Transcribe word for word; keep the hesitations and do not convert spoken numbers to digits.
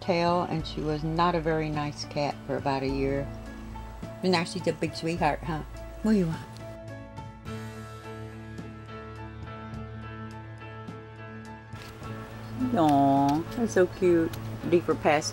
tail, and she was not a very nice cat for about a year. But now she's a big sweetheart, huh? What do you want? Aww, that's so cute. D for pass.